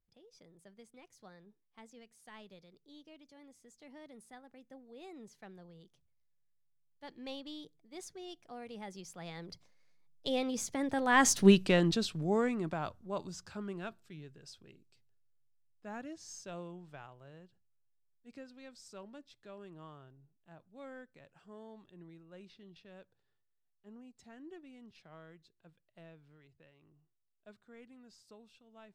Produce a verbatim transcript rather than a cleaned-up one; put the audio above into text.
expectations of this next one has you excited and eager to join the sisterhood and celebrate the wins from the week. But maybe this week already has you slammed, and you spent the last weekend just worrying about what was coming up for you this week. That is so valid, because we have so much going on at work, at home, in relationship, and we tend to be in charge of everything, of creating the social life